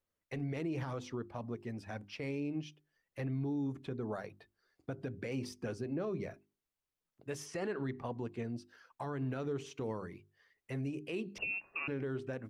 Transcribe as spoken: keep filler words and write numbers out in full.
and many House Republicans have changed and moved to the right, but the base doesn't know yet. The Senate Republicans are another story, and the eighteen senators that